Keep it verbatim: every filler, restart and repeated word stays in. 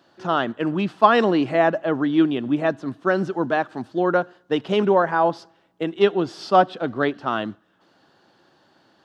time, and we finally had a reunion. We had some friends that were back from Florida. They came to our house, and it was such a great time.